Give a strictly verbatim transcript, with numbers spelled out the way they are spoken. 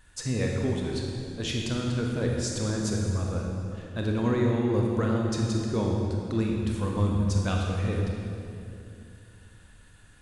Tear caught it as she turned her face to answer her mother, and an aureole of brown-tinted gold gleamed for a moment about her head.